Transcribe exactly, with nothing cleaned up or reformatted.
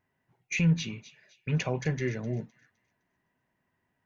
军籍，明朝政治人物。